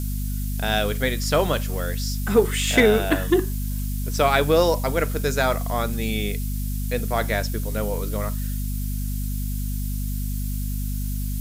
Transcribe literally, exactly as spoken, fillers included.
uh, which made it so much worse. Oh shoot! Um, so I will. I'm going to put this out on the in the podcast. People know what was going on.